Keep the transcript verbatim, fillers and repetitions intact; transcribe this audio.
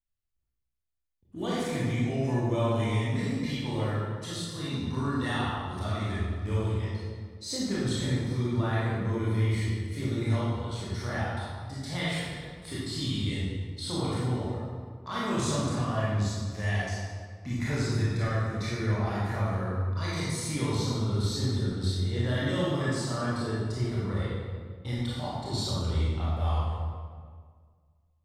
Life can be overwhelming, and many people are just plain burned out without even knowing it. Symptoms can include lack of motivation, feeling helpless or trapped, detachment, fatigue, and so much more. I know sometimes that because of the dark material I cover, I can feel some of those symptoms, and I know when it's time to take a break and talk to somebody about it.